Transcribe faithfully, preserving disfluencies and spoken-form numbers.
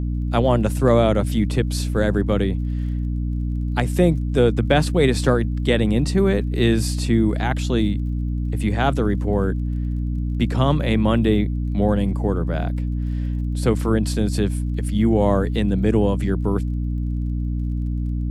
I wanted to throw out a few tips for everybody. I think the, the best way to start getting into it is to actually, if you have the report, become a Monday morning quarterback. So for instance, if, if you are in the middle of your birth